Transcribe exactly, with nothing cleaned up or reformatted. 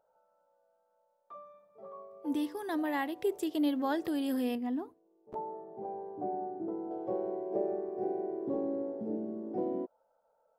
দেখুন আমার আরেকটি চিকেনের বল তৈরি হয়ে গেল।